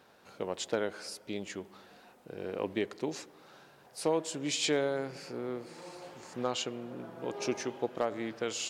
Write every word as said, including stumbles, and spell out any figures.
chyba czterech z pięciu obiektów, co oczywiście w naszym odczuciu poprawi też